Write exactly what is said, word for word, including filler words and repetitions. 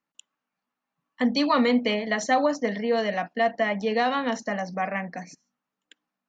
Antiguamente las aguas del Río de la Plata llegaban hasta las barrancas.